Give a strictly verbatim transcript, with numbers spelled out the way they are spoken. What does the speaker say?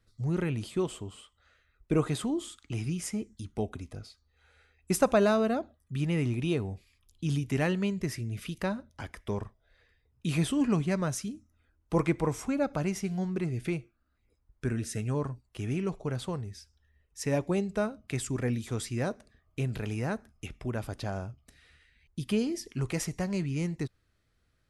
muy religiosos. Pero Jesús les dice hipócritas. Esta palabra viene del griego y literalmente significa actor. Y Jesús los llama así porque por fuera parecen hombres de fe, pero el Señor, que ve los corazones, se da cuenta que su religiosidad en realidad es pura fachada. ¿Y qué es lo que hace tan evidente